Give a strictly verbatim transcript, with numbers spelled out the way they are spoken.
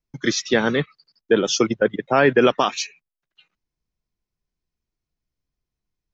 cristiane, della solidarietà e della pace.